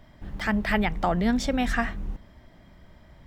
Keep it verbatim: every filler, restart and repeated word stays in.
ทานทานอย่างต่อเนื่องใช่ไหมคะ